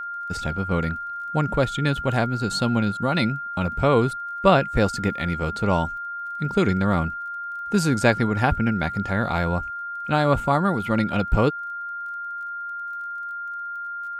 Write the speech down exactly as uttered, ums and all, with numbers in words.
this type of voting. One question is what happens if someone is running unopposed but fails to get any votes at all, including their own. This is exactly what happened in McIntyre, Iowa. An Iowa farmer was running unopposed